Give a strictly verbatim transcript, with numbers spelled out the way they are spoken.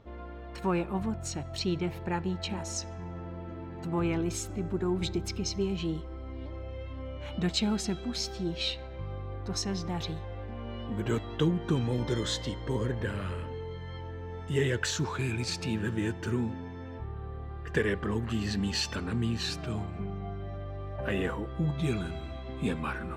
Tvoje ovoce přijde v pravý čas. Tvoje listy budou vždycky svěží. Do čeho se pustíš, to se zdaří. Kdo touto moudrostí pohrdá, je jak suché listí ve větru, které bloudí z místa na místo a jeho údělem je marnost.